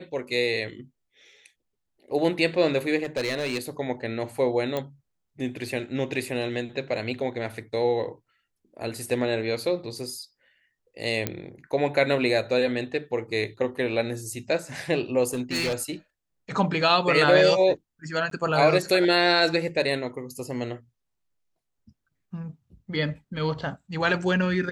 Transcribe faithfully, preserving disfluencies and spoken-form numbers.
porque hubo un tiempo donde fui vegetariano y eso como que no fue bueno nutricion- nutricionalmente para mí, como que me afectó al sistema nervioso. Entonces, em, como carne obligatoriamente porque creo que la necesitas, lo sentí yo Sí, así. es complicado por la Pero B doce, principalmente por la ahora B doce. estoy más vegetariano, creo que esta semana. Mm, Bien, me gusta. Igual es bueno ir